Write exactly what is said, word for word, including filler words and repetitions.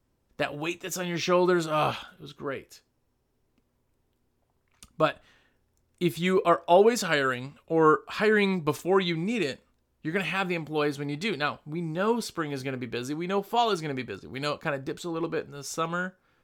That weight that's on your shoulders, ah, oh, it was great. But if you are always hiring or hiring before you need it, you're going to have the employees when you do. Now, we know spring is going to be busy. We know fall is going to be busy. We know it kind of dips a little bit in the summer